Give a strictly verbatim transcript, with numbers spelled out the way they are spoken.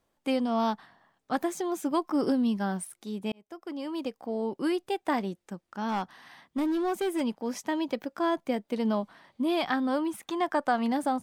っていうのは、私もすごく海が好きで、特に海でこう浮いてたりとか、何もせずにこう下見てプカーってやってるのね、あの海好きな方は皆さん